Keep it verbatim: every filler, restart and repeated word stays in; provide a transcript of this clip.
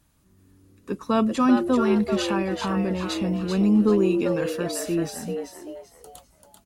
The club the joined club the joined Lancashire, Lancashire Combination, winning the league in their first season.